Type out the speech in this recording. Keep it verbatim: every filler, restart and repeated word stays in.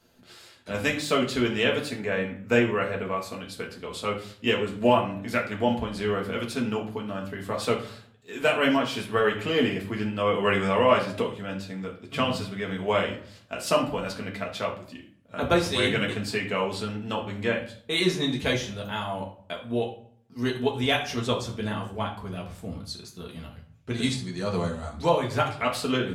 And I think so too in the Everton game, they were ahead of us on expected goals. So yeah, it was one, exactly one point oh for Everton, zero point nine three for us. So that very much is very clearly, if we didn't know it already with our eyes, is documenting that the chances we're giving away, at some point that's going to catch up with you. Um, basically, we're going to concede goals and not win games. It is an indication that our what what the actual results have been out of whack with our performances. That you know, but it used to be the other way around. Well, exactly, absolutely.